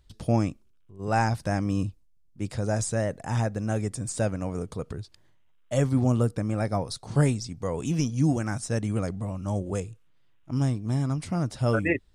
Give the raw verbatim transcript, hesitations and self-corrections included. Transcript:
Point laughed at me because I said I had the Nuggets in seven over the Clippers. Everyone looked at me like I was crazy, bro. Even you, when I said it, you were like, bro, no way. I'm like, man, I'm trying to tell you.